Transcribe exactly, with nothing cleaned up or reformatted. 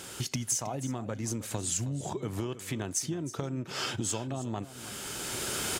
nicht die Zahl, die man bei diesem Versuch wird finanzieren können, sondern man